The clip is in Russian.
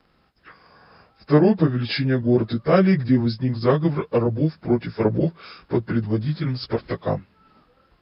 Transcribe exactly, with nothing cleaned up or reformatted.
Второе по величине город Италии, где возник заговор рабов против рабов под предводителем Спартака.